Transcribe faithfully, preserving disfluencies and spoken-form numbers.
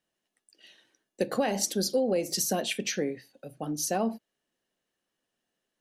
The quest was always to search for truth of oneself